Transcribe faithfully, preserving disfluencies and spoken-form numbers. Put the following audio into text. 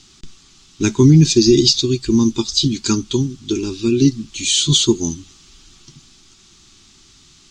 La commune faisait historiquement partie du canton de la Vallée du Sausseron.